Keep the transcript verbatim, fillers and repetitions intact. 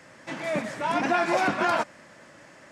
Sta